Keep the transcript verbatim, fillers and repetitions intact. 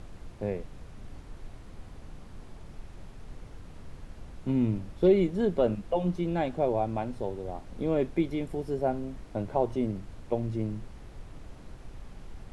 对，嗯，所以日本东京那一块我还蛮熟的啦，因为毕竟富士山很靠近东京。